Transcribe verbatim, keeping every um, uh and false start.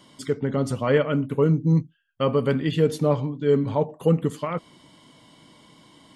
Es gibt eine ganze Reihe an Gründen. Aber wenn ich jetzt nach dem Hauptgrund gefragt